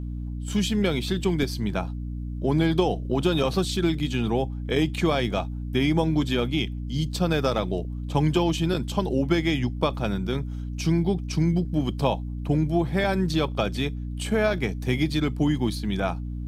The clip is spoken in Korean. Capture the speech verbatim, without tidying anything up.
수십 명이 실종됐습니다. 오늘도 오전 여섯 시를 기준으로 에이큐아이가 내이멍구 지역이 이천에 달하고 정저우시는 천오백에 육박하는 등 중국 중북부부터 동부 해안 지역까지 최악의 대기질을 보이고 있습니다.